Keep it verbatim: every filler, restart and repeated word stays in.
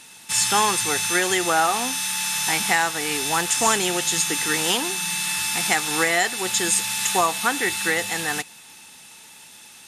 Stones work really well. I have a one twenty, which is the green. I have red, which is twelve hundred grit, and then a